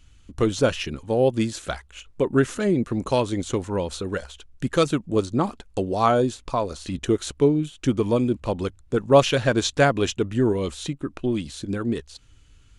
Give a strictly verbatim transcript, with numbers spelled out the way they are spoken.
possession of all these facts, but refrained from causing Sovarov's arrest, because it was not a wise policy to expose to the London public that Russia had established a bureau of secret police in their midst.